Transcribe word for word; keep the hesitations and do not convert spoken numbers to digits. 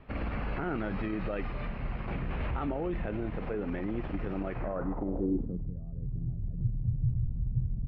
I don't know, dude, like, I'm always hesitant to play the minis because I'm like, oh, these things are going to be so chaotic.